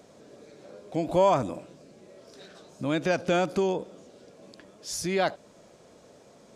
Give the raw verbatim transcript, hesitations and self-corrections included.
Concordo. No entretanto, se a